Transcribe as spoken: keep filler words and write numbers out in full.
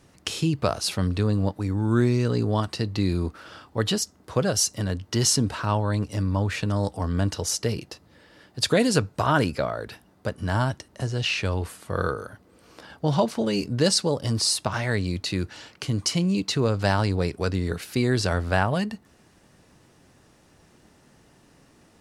keep us from doing what we really want to do, or just put us in a disempowering emotional or mental state. It's great as a bodyguard, but not as a chauffeur. Well, hopefully this will inspire you to continue to evaluate whether your fears are valid